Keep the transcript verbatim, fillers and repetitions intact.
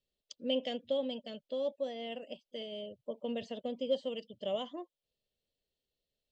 Me encantó, me encantó poder este, po- conversar contigo sobre tu trabajo.